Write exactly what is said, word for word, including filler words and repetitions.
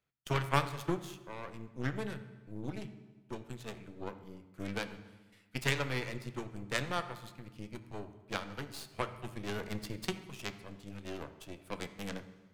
Tour de France er slut, og en ulmende, mulig dopingsag lurer i kølvandet. Vi taler med Antidoping Danmark, og så skal vi kigge på Bjarne Riis højt profilerede N T T-projekt, om de har levet op til forventningerne.